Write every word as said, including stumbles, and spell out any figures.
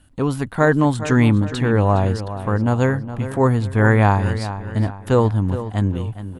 It was the Cardinal's dream materialized for another before his very eyes, and it filled him with envy.